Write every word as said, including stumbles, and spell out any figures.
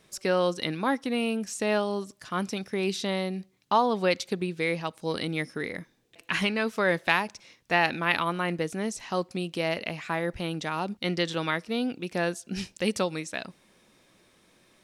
skills in marketing, sales, content creation, all of which could be very helpful in your career. I know for a fact that my online business helped me get a higher paying job in digital marketing because they told me so.